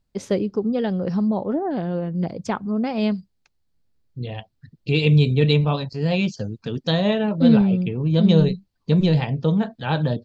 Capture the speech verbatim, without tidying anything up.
nghệ sĩ cũng như là người hâm mộ rất là nể trọng luôn đó em. Dạ, kiểu em nhìn vô Đen Vâu em sẽ thấy cái sự tử tế đó, với lại Ừ, kiểu giống như ừ, giống như Hạng Tuấn á, đó đời